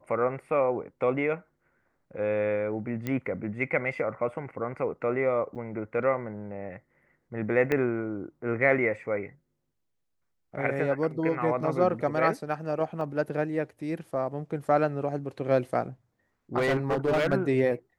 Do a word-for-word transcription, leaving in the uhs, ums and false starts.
فرنسا وايطاليا آه، وبلجيكا. بلجيكا ماشي ارخصهم. فرنسا وايطاليا وانجلترا من آه، من البلاد ال- الغالية شوية. فحاسس ان هي احنا برضو ممكن وجهة نعوضها نظر كمان، بالبرتغال. عشان احنا رحنا بلاد غالية كتير، فممكن فعلا نروح البرتغال فعلا عشان موضوع والبرتغال الماديات.